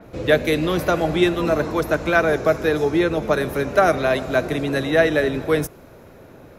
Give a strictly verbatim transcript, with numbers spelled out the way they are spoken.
ya que no estamos viendo una respuesta clara de parte del gobierno para enfrentar la, la criminalidad y la delincuencia.